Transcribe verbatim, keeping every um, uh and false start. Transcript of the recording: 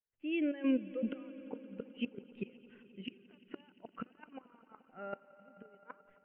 постійним додатком до жінки. Жінка – це окрема людина,